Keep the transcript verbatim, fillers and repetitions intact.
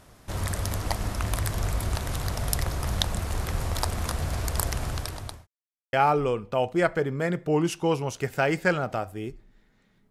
άλλων, τα οποία περιμένει πολλοί κόσμος και θα ήθελε να τα δει,